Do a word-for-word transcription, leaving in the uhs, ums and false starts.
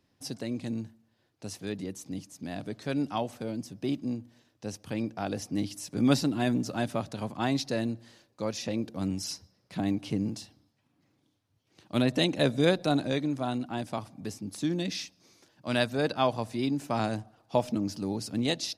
zu denken, das wird jetzt nichts mehr. Wir können aufhören zu beten, das bringt alles nichts. Wir müssen uns einfach darauf einstellen, Gott schenkt uns kein Kind. Und ich denke, er wird dann irgendwann einfach ein bisschen zynisch und er wird auch auf jeden Fall hoffnungslos. Und jetzt